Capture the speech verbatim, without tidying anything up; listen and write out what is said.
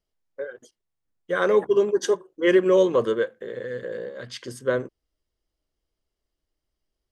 Evet. Yani okulumda çok verimli olmadı be eee, açıkçası ben